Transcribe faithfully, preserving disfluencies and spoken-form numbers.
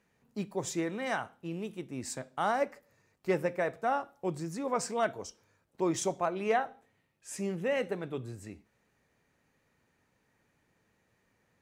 είκοσι εννέα η νίκη της ΑΕΚ και δεκαεπτά ο Τζιτζί ο Βασιλάκος. Το ισοπαλία συνδέεται με τον Τζιτζί.